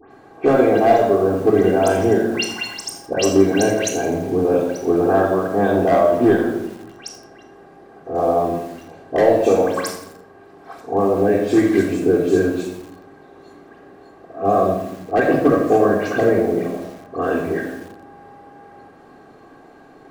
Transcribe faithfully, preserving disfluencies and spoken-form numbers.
Starting an arbor and putting it on here. That would be the next thing, with a with an arbor end out here. Um, also, one of the main features of this is um, I can put a four inch cutting wheel on here.